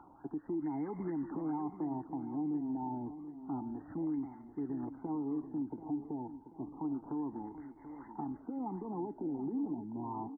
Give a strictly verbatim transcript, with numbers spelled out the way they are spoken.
I can see niobium K alpha from Roman Mars um, machine with an acceleration potential of twenty kilovolts. Um, so I'm going to look at aluminum now.